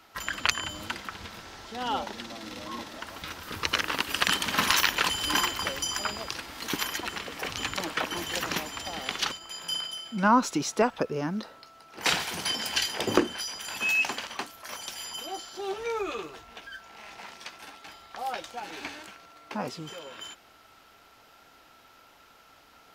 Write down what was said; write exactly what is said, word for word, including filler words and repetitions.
下。Nasty step at the end. That is